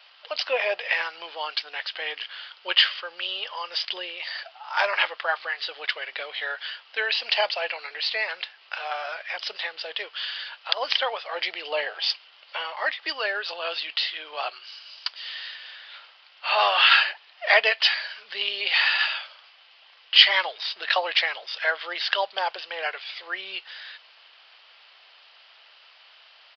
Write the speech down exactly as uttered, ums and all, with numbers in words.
Let's go ahead and move on to the next page, which for me, honestly, I don't have a preference of which way to go here. There are some tabs I don't understand, uh, and some tabs I do. Uh, let's start with R G B layers. Uh, R G B layers allows you to um, uh, edit the channels, the color channels. Every sculpt map is made out of three